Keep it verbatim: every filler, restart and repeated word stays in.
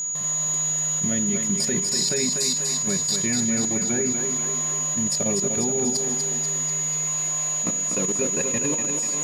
I mean, you can see the seats where the steering wheel would be, inside of the doors. So we've got the headlights.